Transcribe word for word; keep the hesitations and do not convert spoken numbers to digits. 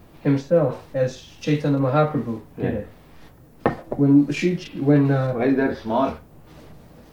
himself, as Chaitanya Mahaprabhu did yeah. it. When Shri, when uh, why is that small?